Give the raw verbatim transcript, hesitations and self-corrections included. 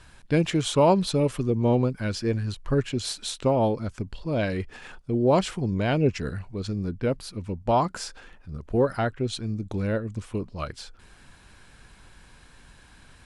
Densher saw himself for the moment as in his purchase stall at the play. The watchful manager was in the depths of a box, and the poor actress in the glare of the footlights.